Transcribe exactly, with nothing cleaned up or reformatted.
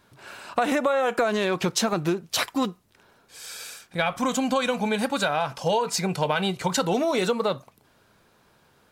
아, 해봐야 할 거 아니에요. 격차가 늘, 자꾸. 그러니까 앞으로 좀 더 이런 고민을 해보자. 더 지금 더 많이 격차 너무 예전보다.